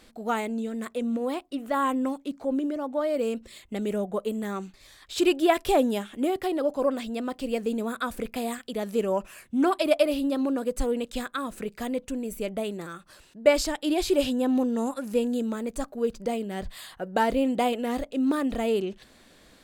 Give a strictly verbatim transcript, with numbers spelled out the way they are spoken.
kugayanio na imwe ithano ikumi mirongo iri na mirongo ina. Shiringi ya Kenya niyo ikaine gukorwo na hinya makiria thiini wa Afrika ya irathiro, no iria iri hinya muno gitaru-ini kia Afrika ni Tunisia dinar. Besha iria cire hinya muno thi ngima ni ta Kuwait dinar, Bahrain dinar, Iman Rail.